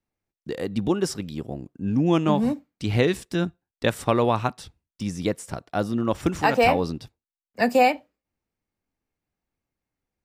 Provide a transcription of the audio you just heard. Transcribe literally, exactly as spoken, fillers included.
die Bundesregierung nur noch mhm. die Hälfte der Follower hat, die sie jetzt hat. Also nur noch fünfhunderttausend. Okay. okay.